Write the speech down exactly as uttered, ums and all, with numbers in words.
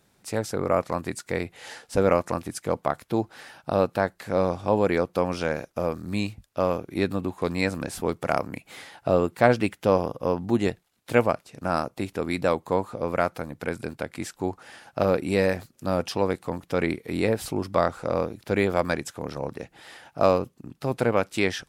Severoatlantickej, Severoatlantického paktu, tak hovorí o tom, že my jednoducho nie sme svojprávni. Každý, kto bude trvať na týchto výdavkoch, vrátane prezidenta Kisku, je človekom, ktorý je v službách, ktorý je v americkom žolde. To treba tiež